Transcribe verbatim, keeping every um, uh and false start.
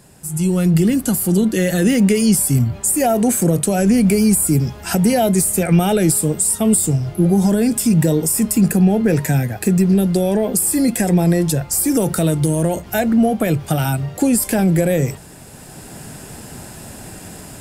diiwaangelinta fudud ee adeegga eSIM si aad u furato adeegga eSIM haddii aad isticmaalayso Samsung ugu horeyntii gal settingka mobilkaaga kadibna dooro SIM card manager sidoo kale dooro add mobile plan ku iskaan garee